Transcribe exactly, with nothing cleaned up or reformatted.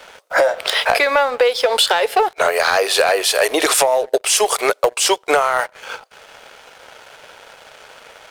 Kun je me een beetje omschrijven? Nou ja, hij is, hij is in ieder geval op zoek, op zoek naar